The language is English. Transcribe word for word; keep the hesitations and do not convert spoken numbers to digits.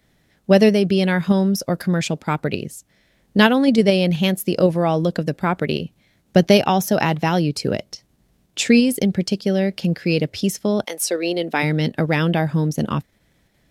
whether they be in our homes or commercial properties. Not only do they enhance the overall look of the property, but they also add value to it. Trees, in particular, can create a peaceful and serene environment around our homes and offices.